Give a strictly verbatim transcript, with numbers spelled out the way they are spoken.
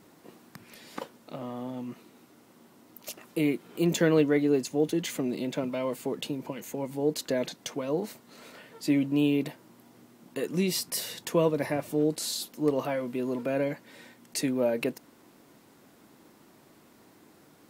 Um, it internally regulates voltage from the Anton Bauer fourteen point four volts down to twelve. So you would need at least twelve and a half volts, a little higher would be a little better, to uh, get